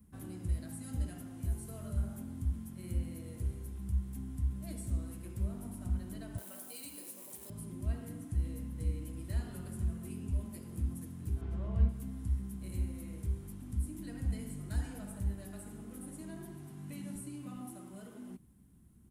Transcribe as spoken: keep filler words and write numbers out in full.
una integración de la comunidad sorda, eh, eso, de que podamos aprender a compartir y que somos todos iguales, de, de eliminar lo que es el audismo que estuvimos explicando hoy. Eh, simplemente eso, nadie va a salir de acá siendo profesional, pero sí vamos a poder comunicar.